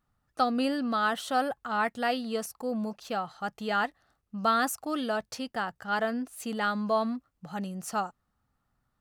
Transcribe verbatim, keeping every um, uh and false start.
Tamil martial आर्टलाई यसको मुख्य हतियार बाँसको लट्ठीका कारण सिलाम्बम भनिन्छ।